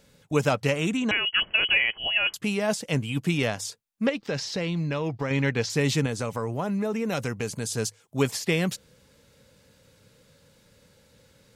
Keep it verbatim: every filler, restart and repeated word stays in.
with up to eighty-nine U S P S and U P S. Make the same no-brainer decision as over one million other businesses with Stamps.